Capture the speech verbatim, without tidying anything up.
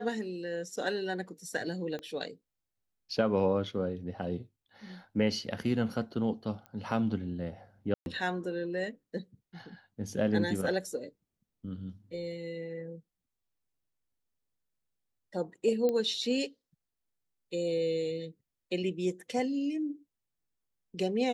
شبه السؤال اللي أنا كنت سأله لك شوية. شبهه آه شوية، دي حقيقة. إمم. ماشي، أخيرًا خدت نقطة، الحمد لله، يالّا. الحمد لله. اسألي أنا أنتِ بقى. هاسألك سؤال. اهم. آآ طب إيه هو الشيء آآ اللي بيتكلم جميع